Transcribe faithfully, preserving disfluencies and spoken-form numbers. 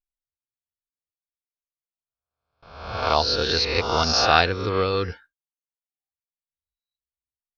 Also just pick one side of the road.